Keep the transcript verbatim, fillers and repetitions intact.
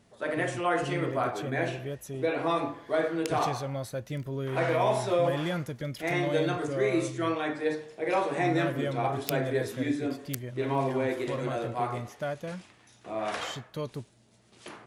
Deci am lăsat a timpului mai lentă pentru că noi nu avem rutinele astea repetitive, nu avem format încă identitatea și totul